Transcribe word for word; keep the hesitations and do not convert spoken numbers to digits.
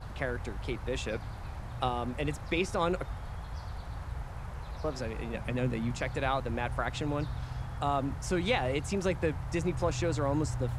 character Kate Bishop, um, and it's based on. I know that you checked it out, the Matt Fraction one. Um, so yeah, it seems like the Disney Plus shows are almost the